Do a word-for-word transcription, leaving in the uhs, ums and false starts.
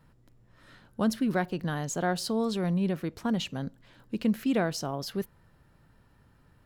Once we recognize that our souls are in need of replenishment, we can feed ourselves with